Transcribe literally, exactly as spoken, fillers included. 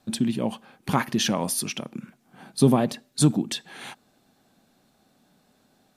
natürlich auch praktischer auszustatten. Soweit, so gut.